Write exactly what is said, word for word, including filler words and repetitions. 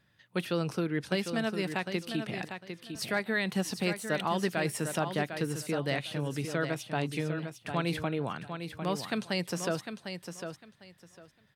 which will include replacement of the affected keypad. Stryker anticipates that all devices subject to this field action will be serviced by June twenty twenty-one. Most complaints associated